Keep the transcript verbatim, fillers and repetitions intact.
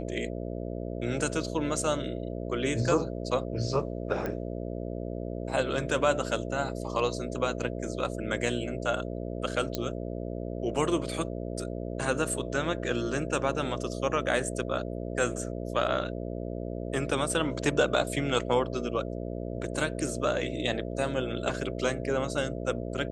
ايه؟ ان انت تدخل مثلا كلية بالظبط كذا، صح؟ بالظبط ده حقيقي. حلو، انت بقى دخلتها فخلاص انت بقى تركز بقى في المجال اللي انت دخلته ده، وبرضه بتحط هدف قدامك اللي انت بعد ما تتخرج عايز تبقى كذا، فانت مثلا بتبدأ بقى فيه من الحوار ده دلوقتي، بتركز بقى ايه يعني، بتعمل من الاخر بلان كده، مثلا انت بتركز